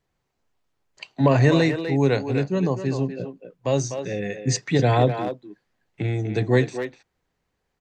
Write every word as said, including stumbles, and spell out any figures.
Uma releitura, releitura não, fez um base, é, inspirado em The Great